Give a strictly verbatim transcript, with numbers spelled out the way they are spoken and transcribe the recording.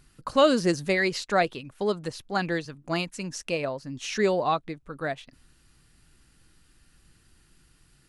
The close is very striking, full of the splendors of glancing scales and shrill octave progression.